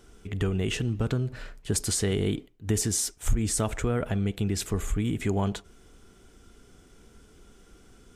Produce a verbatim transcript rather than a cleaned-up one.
donation button just to say, hey, this is free software, I'm making this for free if you want